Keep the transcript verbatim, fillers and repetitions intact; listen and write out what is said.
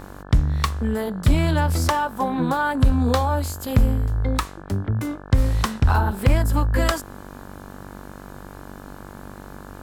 Неділя вся в омані млості, а відзвуки